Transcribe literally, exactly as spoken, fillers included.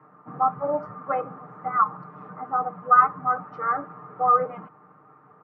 muffled, grating sound, and saw the black mark jerk forward and